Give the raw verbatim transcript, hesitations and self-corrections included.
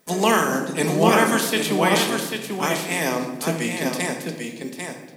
learned in whatever situation I am to be content. To be content.